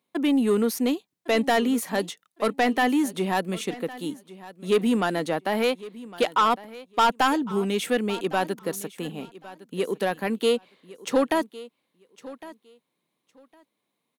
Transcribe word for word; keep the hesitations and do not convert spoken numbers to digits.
بن یونس نے پینتالیس حج اور پینتالیس جہاد میں شرکت کی۔ یہ بھی مانا جاتا ہے کہ آپ پاتال بھونیشور میں عبادت کر سکتے ہیں۔ یہ اتراکھنڈ کے چھوٹا